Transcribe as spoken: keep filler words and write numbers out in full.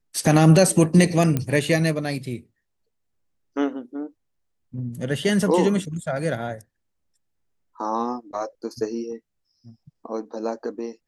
इसका नाम था स्पुतनिक वन, रशिया ने बनाई थी। हम्म हम्म हम्म। हम्म, रशिया इन सब चीजों में ओ, शुरू से आगे रहा है। हाँ बात तो सही है। और भला कभी